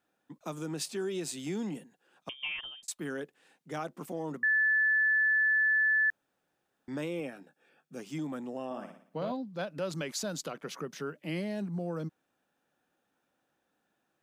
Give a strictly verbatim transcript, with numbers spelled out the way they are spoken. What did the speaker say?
of the mysterious union of spirit, God performed man, the human line. Well, that does make sense, Doctor Scripture, and more